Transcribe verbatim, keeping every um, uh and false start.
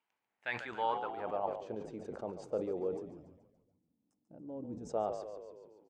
Thank you, Lord, that we have an opportunity to come and study your word together. And Lord, we just ask